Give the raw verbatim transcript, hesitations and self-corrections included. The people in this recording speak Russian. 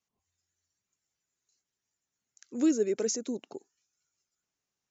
вызови проститутку